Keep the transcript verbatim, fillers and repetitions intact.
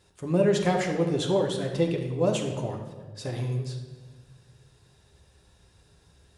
From letters captured with this horse, I take it he was from Corinth, said Haines.